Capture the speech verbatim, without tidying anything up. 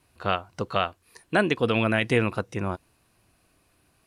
かとか、なんで子供が泣いているのかっていうのは